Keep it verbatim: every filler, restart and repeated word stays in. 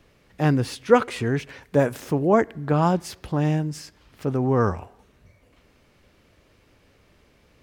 and the structures that thwart God's plans for the world.